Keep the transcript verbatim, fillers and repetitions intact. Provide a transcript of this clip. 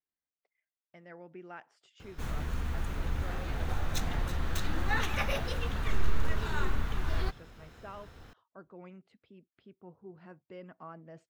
And there will be lots to choose from. Just myself, are going to be people who have been on this